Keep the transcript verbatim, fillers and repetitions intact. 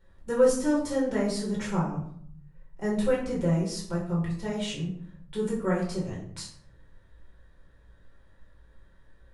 There were still ten days to the trial, and twenty days, by computation, to the great event.